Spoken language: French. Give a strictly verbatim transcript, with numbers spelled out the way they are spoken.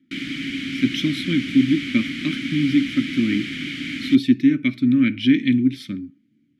Cette chanson est produite par Ark Music Factory, société appartenant à Jay and Wilson.